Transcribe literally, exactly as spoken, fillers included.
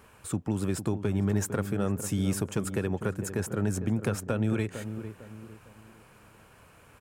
Suplus vystoupení ministra financí z Občanské demokratické strany Zbyňka Stanjury.